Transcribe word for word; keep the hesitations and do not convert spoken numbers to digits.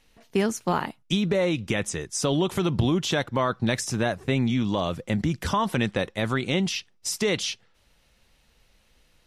feels fly. eBay gets it. So look for the blue check mark next to that thing you love and be confident that every inch, stitch,